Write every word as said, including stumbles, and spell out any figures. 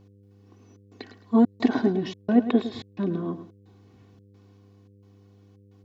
Астрахань, что это за страна?